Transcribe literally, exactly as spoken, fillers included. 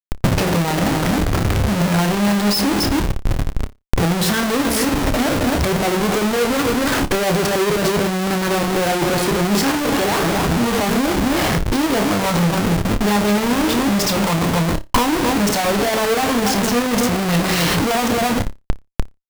el palito nuevo, todas estas libras eran una nueva habitación en sala, que era muy fácil, y la tenemos nuestro con nuestra bolita de Navidad, con nuestra cena y nuestra comida.